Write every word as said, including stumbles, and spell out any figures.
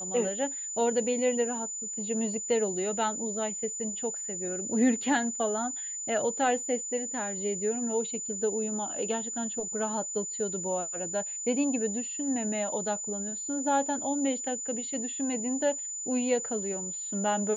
Evet. Orada belirli rahatlatıcı müzikler oluyor. Ben uzay sesini çok seviyorum. Uyurken falan e, o tarz sesleri tercih ediyorum ve o şekilde uyuma e, gerçekten çok rahatlatıyordu bu arada. Dediğin gibi düşünmemeye odaklanıyorsun. Zaten on beş dakika bir şey düşünmediğinde uyuyakalıyormuşsun. Ben